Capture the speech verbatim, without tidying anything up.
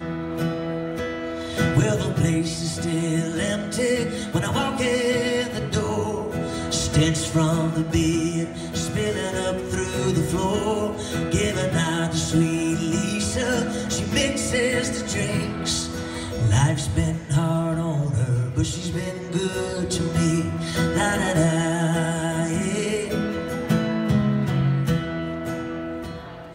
Well, the place is still empty when I walk in the door. Stench from the beer spilling up through the floor. Giving out to sweet Lisa, she mixes the drinks. Life's been hard on her, but she's been good to me. La da da.